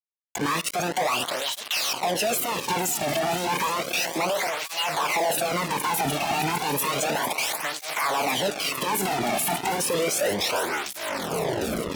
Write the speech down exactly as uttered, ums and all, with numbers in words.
మార్చిपर्यंत लागते. पंचवीस ते अठ्ठावीस फेब्रुवारी या काळात मलिक रुग्णालयात दाखल असलेल्या तपास अधिकाऱ्यांना त्यांचा अर्ज मान्य करण्यात आला नाही. त्याचबरोबर सत्तावीस